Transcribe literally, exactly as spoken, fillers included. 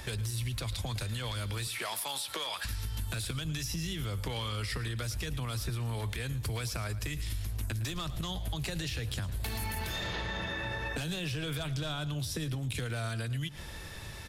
à dix-huit heures trente à Niort et à Bressuire. Enfin en sport, la semaine décisive pour Cholet Basket dont la saison européenne pourrait s'arrêter dès maintenant en cas d'échec. La neige et le verglas annoncés donc la, la nuit.